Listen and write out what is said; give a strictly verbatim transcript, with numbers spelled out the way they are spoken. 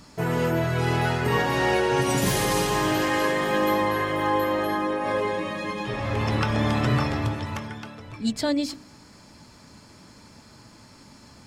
이천이십